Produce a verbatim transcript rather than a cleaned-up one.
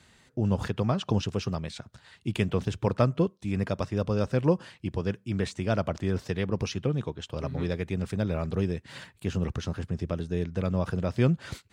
un objeto más, como si fuese una mesa. Y que entonces, por tanto, tiene capacidad de poder hacerlo y poder investigar a partir del cerebro positrónico, que es toda la uh-huh. movida que tiene al final el androide, que es uno de los personajes principales de, de la nueva generación,